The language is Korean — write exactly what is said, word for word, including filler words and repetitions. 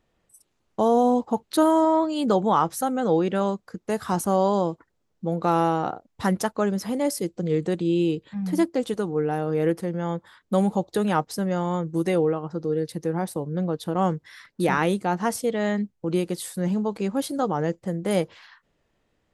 어, 걱정이 너무 앞서면 오히려 그때 가서 뭔가 반짝거리면서 해낼 수 있던 일들이 음, 퇴색될지도 몰라요. 예를 들면 너무 걱정이 앞서면 무대에 올라가서 노래를 제대로 할 수 없는 것처럼 이 그쵸. 아이가 사실은 우리에게 주는 행복이 훨씬 더 많을 텐데